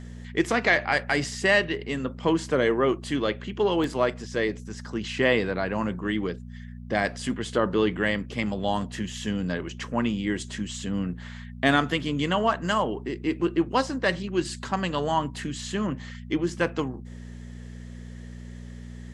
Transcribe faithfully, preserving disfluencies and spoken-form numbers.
It's like I, I, I said in the post that I wrote too, like people always like to say it's this cliche that I don't agree with, that superstar Billy Graham came along too soon, that it was twenty years too soon. And I'm thinking, you know what? No, it, it, it wasn't that he was coming along too soon. It was that the